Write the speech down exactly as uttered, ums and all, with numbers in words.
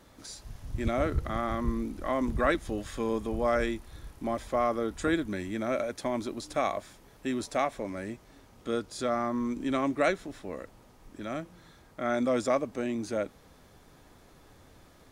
You know, um, I'm grateful for the way my father treated me. You know, at times it was tough. He was tough on me, but um, you know, I'm grateful for it. You know, and those other beings that